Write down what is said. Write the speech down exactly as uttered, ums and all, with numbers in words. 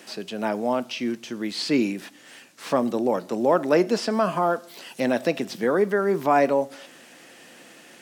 And I want you to receive from the Lord. The Lord laid this in my heart, and I think it's very, very vital